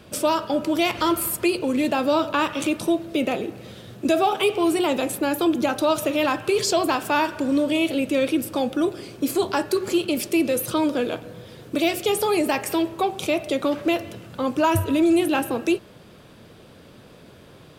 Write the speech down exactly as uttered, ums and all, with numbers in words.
Toutefois, on pourrait anticiper au lieu d'avoir à rétro-pédaler. Devoir imposer la vaccination obligatoire serait la pire chose à faire pour nourrir les théories du complot. Il faut à tout prix éviter de se rendre là. Bref, quelles sont les actions concrètes que compte mettre en place le ministre de la Santé?